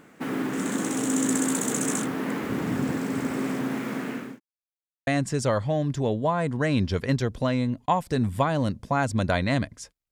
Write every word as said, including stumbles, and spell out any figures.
Advances are home to a wide range of interplaying, often violent plasma dynamics.